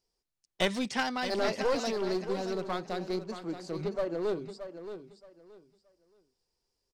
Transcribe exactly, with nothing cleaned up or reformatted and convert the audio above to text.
Every time I and play... And unfortunately, like, we had another prime time game this week, so get ready to lose.